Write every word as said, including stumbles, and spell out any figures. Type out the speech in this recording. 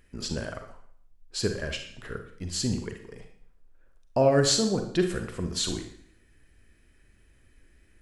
now," said Ashton-Kirk insinuatingly, "are somewhat different from the suite."